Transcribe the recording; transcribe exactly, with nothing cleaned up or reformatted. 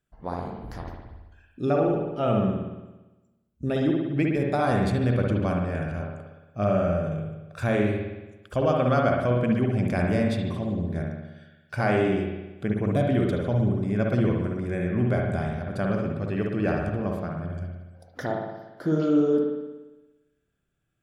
ไว้ครับแล้วในยุค Big Data อย่างเช่นในปัจจุบันเนี่ยครับใครเขาว่ากันว่าแบบเขาเป็นยุคแห่งการแย่งชิงข้อมูลกันใครเป็นคนได้ประโยชน์จากข้อมูลนี้และประโยชน์มันมีในรูปแบบใดครับอาจารย์วสินทร์พอจะยกตัวอย่างให้พวกเราฟังได้ไหมครับครับคือ